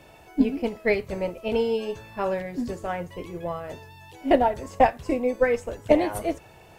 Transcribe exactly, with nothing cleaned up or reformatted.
Mm-hmm. You can create them in any colors, mm-hmm. designs that you want. And I just have two new bracelets and now. It's, it's